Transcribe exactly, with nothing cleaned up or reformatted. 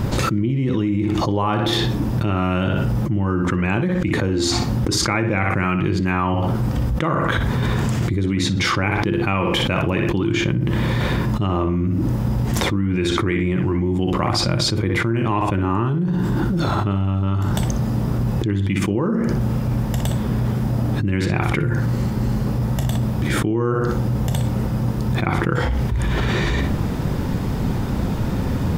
immediately a lot uh, more dramatic because the sky background is now dark because we subtracted out that light pollution um, through this gradient removal process. If I turn it off and on, uh, there's before and there's after. Before, after.